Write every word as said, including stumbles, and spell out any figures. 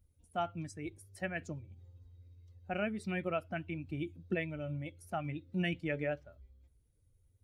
सात में से छह मैचों में रवि बिश्नोई को राजस्थान टीम की प्लेइंग इलेवन में शामिल नहीं किया गया था।